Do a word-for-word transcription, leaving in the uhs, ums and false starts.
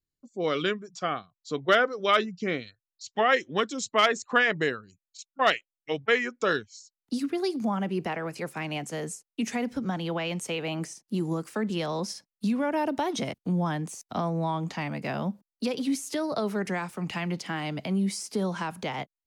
for a limited time. So grab it while you can. Sprite Winter Spice Cranberry. Sprite, obey your thirst. You really want to be better with your finances. You try to put money away in savings. You look for deals. You wrote out a budget once a long time ago. Yet you still overdraft from time to time and you still have debt.